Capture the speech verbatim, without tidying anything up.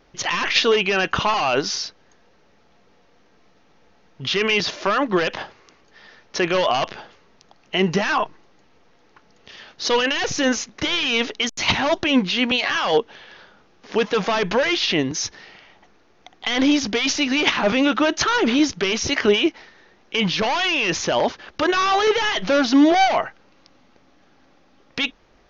it's actually going to cause Jimmy's firm grip to go up and down. So in essence, Dave is helping Jimmy out with the vibrations, and he's basically having a good time. He's basically enjoying himself, but not only that, there's more.